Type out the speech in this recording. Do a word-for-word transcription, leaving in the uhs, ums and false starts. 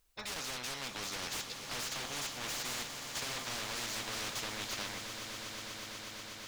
رودی از آنجا می‌گذشت. از طاووس پرسید: چرا پرهای زیبایت را می‌کنی؟